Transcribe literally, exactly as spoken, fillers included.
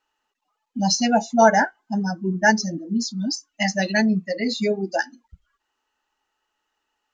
La seva flora, amb abundants endemismes, és de gran interès geobotànic.